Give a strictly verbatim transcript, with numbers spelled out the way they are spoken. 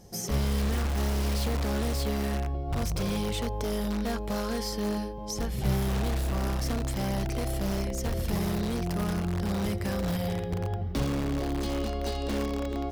C'est merveilleux dans les yeux. On se dit je t'aime, l'air paresseux. Ça fait mille fois, ça me fait l'effet. Ça fait mille doigts dans mes carnets.